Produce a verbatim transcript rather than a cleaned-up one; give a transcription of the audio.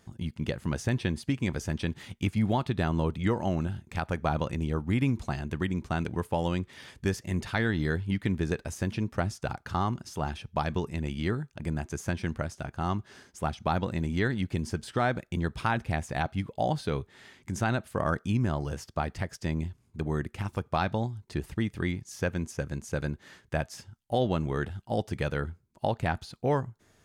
you can get from Ascension. Speaking of Ascension, if you want to download your own Catholic Bible in a year reading plan, the reading plan that we're following this entire year, you can visit ascensionpress.com slash Bible in a year. Again, that's ascensionpress.com slash Bible in a year. You can subscribe in your podcast app. You also can sign up for our email list by texting the word Catholic Bible to three three seven seven seven. That's all one word, all together, all caps, or